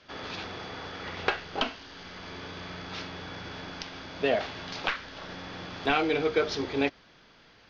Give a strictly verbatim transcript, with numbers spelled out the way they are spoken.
There. Now I'm going to hook up some connect